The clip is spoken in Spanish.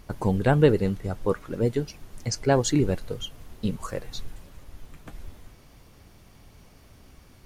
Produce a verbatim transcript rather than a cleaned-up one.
con gran reverencia por plebeyos, esclavos y libertos, y mujeres.